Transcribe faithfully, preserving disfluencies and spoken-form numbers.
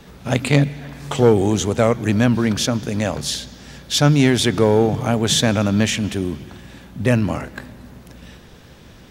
I can't close without remembering something else. Some years ago, I was sent on a mission to Denmark.